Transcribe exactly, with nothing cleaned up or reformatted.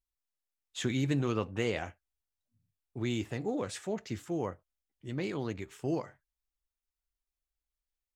So even though they're there, we think, oh, it's forty-four. You might only get four.